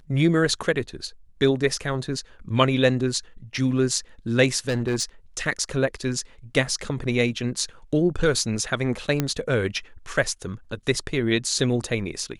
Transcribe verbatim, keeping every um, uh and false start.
Numerous creditors, bill discounters, money lenders, jewelers, lace vendors, tax collectors, gas company agents, all persons having claims to urge, pressed them at this period simultaneously.